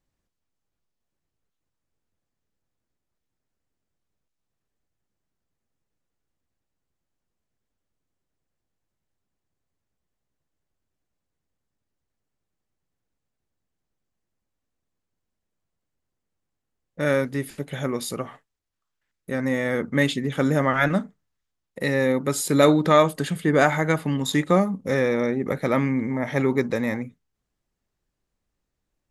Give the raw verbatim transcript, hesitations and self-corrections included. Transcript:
آه دي فكرة حلوة الصراحة. يعني آه، ماشي، دي خليها معانا. آه بس لو تعرف تشوف لي بقى حاجة في الموسيقى، آه يبقى كلام حلو جدا يعني.